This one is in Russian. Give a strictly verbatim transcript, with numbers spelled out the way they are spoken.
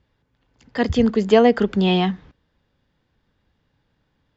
картинку сделай крупнее